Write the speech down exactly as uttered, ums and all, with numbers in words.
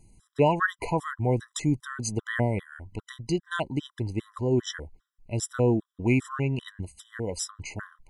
They already covered more than two-thirds of the barrier, but they did not leap into the enclosure, as though wavering in the fear of some trap.